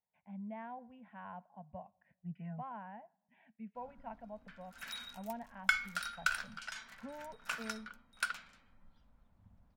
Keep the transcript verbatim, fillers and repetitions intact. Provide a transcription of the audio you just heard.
And now we have a book. We do. But before we talk about the book, I want to ask you this question. Who is